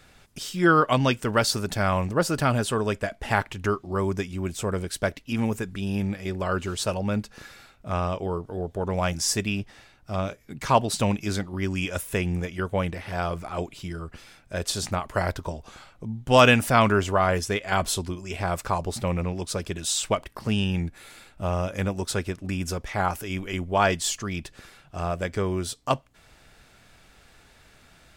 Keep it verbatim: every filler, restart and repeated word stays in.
Here, unlike the rest of the town, the rest of the town has sort of like that packed dirt road that you would sort of expect, even with it being a larger settlement uh, or, or borderline city. Uh, cobblestone isn't really a thing that you're going to have out here. It's just not practical. But in Founders Rise, they absolutely have cobblestone, and it looks like it is swept clean, uh, and it looks like it leads a path, a, a wide street uh, that goes up